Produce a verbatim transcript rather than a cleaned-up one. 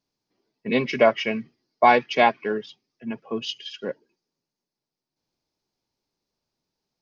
an introduction, five chapters, and a postscript.